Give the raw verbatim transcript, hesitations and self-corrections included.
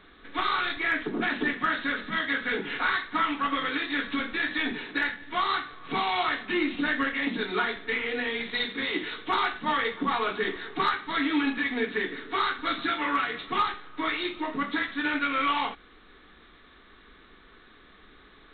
fought against Plessy versus Ferguson. I come from a religious tradition that fought for desegregation like the N double A C P, fought for equality, fought for human dignity, fought for civil rights, fought for equal protection under the law.